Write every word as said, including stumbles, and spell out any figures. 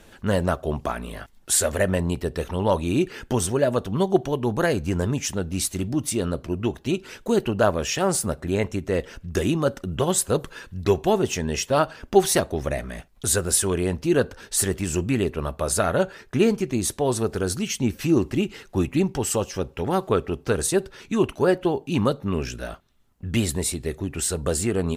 на една компания. Съвременните технологии позволяват много по-добра и динамична дистрибуция на продукти, което дава шанс на клиентите да имат достъп до повече неща по всяко време. За да се ориентират сред изобилието на пазара, клиентите използват различни филтри, които им посочват това, което търсят и от което имат нужда. Бизнесите, които са базирани